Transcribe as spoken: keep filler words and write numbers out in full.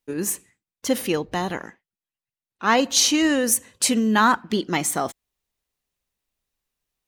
choose to feel better. I choose to not beat myself